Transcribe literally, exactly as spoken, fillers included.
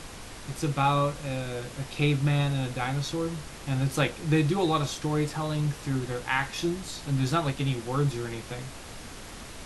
It's about a, a caveman and a dinosaur, and it's like they do a lot of storytelling through their actions, and there's not like any words or anything.